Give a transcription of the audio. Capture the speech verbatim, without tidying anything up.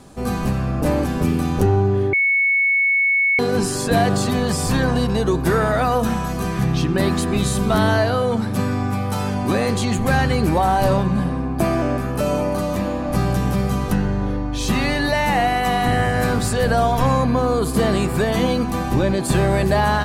Such a silly little girl. She makes me smile when she's running wild. She laughs at almost anything when it's her and I.